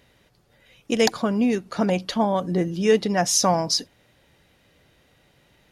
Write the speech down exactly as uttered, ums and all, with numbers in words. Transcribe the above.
Il est connu comme étant le lieu de naissance.